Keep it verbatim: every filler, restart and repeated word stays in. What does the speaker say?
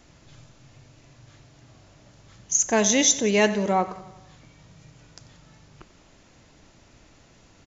скажи что я дурак